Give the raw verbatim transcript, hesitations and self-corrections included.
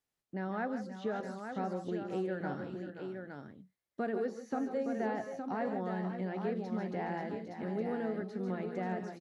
Now, I was just probably eight or nine, eight or nine. But it was something that I won, and I gave it to my dad, and we went over to my dad's